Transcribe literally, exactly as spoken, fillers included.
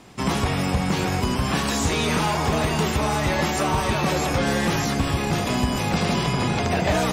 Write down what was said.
To see how bright the fire inside of us burns.